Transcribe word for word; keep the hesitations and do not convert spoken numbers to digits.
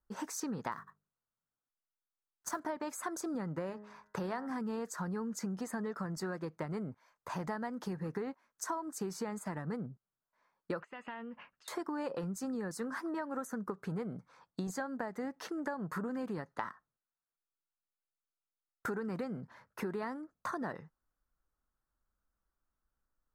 핵심이다. 천팔백삼십 년대 대양항해 전용 증기선을 건조하겠다는 대담한 계획을 처음 제시한 사람은 역사상 최고의 엔지니어 중 한 명으로 손꼽히는 이전바드 킹덤 브루넬이었다. 브루넬은 교량, 터널,